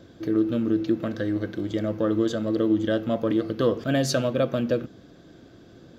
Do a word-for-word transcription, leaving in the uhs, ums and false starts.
ખેડૂતનું મૃત્યુ પણ થયું હતું, જેનો પડઘો સમગ્ર ગુજરાતમાં પડ્યો હતો અને સમગ્ર પંથક